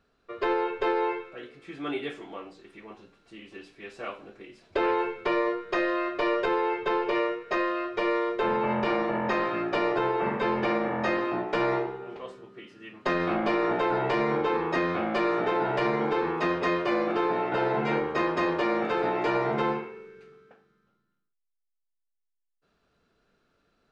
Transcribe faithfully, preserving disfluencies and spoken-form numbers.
But you can choose many different ones if you wanted to use this for yourself in a piece. Or gospel pieces even.